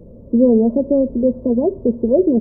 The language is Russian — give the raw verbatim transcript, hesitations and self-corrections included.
Джой, я хотела тебе сказать, что сегодня